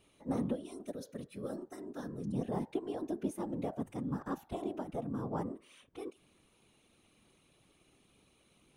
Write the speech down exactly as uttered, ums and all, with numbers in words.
Nando yang terus berjuang tanpa menyerah demi untuk bisa mendapatkan maaf dari Pak Darmawan dan